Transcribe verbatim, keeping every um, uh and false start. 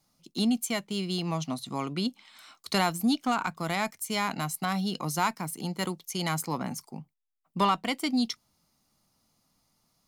iniciatívy Možnosť voľby, ktorá vznikla ako reakcia na snahy o zákaz interrupcií na Slovensku. Bola predsedníčkou